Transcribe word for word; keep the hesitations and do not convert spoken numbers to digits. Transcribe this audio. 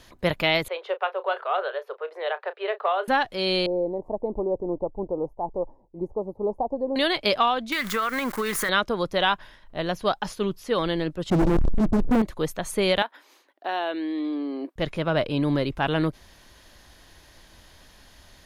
perché si è inceppato qualcosa, adesso poi bisognerà capire cosa, e nel frattempo lui ha tenuto appunto lo stato, il discorso sullo Stato dell'Unione, e oggi è il giorno in cui il Senato voterà eh, la sua assoluzione nel procedimento questa sera, um, perché vabbè i numeri parlano.